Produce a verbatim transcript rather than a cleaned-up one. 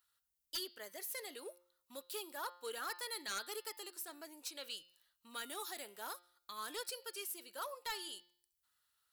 ఈ ప్రదర్శనలు ముఖ్యంగా పురాతన నాగరికతలకు సంబంధించినవి, మనోహరంగా ఆలోచింపజేసేవిగా ఉంటాయి.